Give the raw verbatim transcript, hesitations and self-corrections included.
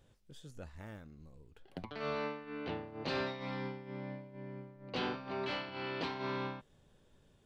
This is the ham mode.